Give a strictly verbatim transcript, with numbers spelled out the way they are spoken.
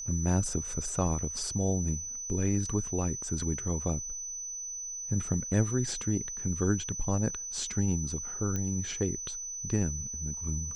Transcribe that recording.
The massive facade of Smolny blazed with lights as we drove up, and from every street converged upon it streams of hurrying shapes, dim in the gloom.